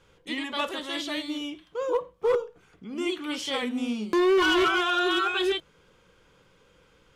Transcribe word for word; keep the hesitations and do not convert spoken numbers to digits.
Il est pas très très shiny. Nique le shiny.